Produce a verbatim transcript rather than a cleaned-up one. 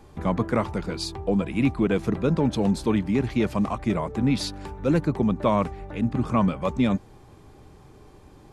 kan bekragtig is. Onder hierdie kode verbind ons ons tot die weergee van akkurate nuus, billike kommentaar en programme wat nie aan